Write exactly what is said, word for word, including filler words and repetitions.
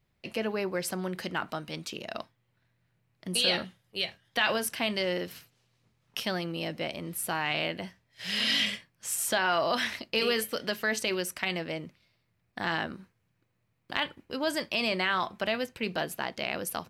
getaway where someone could not bump into you. And so yeah, yeah. that was kind of killing me a bit inside. So it was, the first day was kind of in, um, I, it wasn't in and out, but I was pretty buzzed that day. I was self,